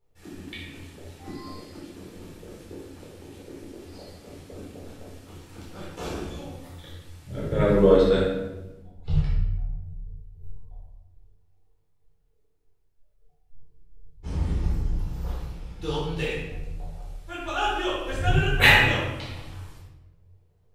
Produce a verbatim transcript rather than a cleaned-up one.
Acá no está. ¿Dónde?